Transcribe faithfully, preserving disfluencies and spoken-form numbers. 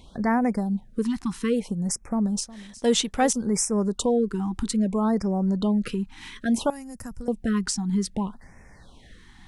down again, with little faith in this promise, though she presently saw the tall girl putting a bridle on the donkey and throwing a couple of bags on his back.